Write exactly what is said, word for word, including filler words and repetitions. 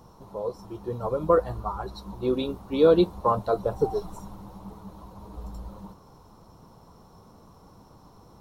Falls between November and March during periodic frontal passages.